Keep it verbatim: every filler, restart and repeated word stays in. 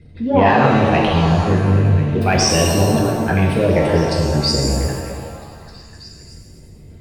Yeah, I don't know if I can remember if I said one. I mean, I feel like I've heard somebody say that.